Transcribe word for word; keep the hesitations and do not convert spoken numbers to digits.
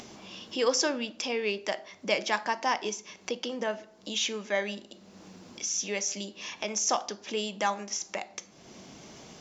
He also reiterated that Jakarta is taking the issue very seriously and sought to play down the spat